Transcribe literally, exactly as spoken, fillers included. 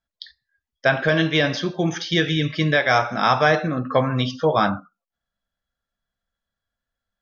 Dann können wir in Zukunft hier wie im Kindergarten arbeiten und kommen nicht voran.